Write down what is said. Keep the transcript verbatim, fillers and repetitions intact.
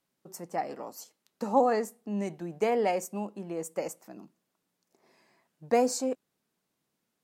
цветя и рози. Тоест, не дойде лесно или естествено. Беше